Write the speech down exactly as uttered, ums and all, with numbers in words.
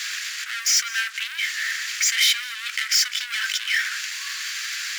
Sonabi, sashimi, and sukiyaki.